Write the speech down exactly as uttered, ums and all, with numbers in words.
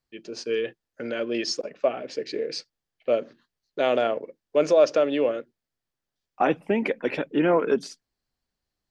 to see in at least like five, six years. But I don't know. When's the last time you went? I think, you know, it's